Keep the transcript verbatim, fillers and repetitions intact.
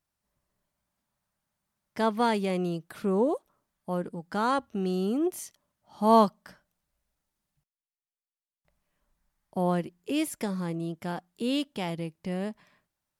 कवा यानी crow और उकाब means hawk। और इस कहानी का एक कैरेक्टर